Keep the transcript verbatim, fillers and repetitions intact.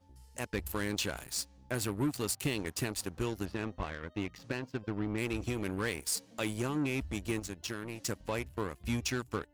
Epic franchise. As a ruthless king attempts to build his empire at the expense of the remaining human race, a young ape begins a journey to fight for a future for